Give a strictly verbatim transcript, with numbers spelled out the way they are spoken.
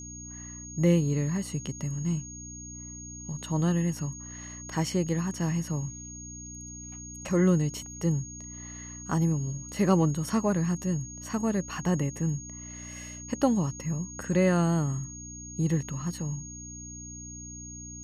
내 일을 할 수 있기 때문에 어, 전화를 해서 다시 얘기를 하자 해서 결론을 짓든 아니면 뭐 제가 먼저 사과를 하든 사과를 받아내든 했던 것 같아요. 그래야 일을 또 하죠.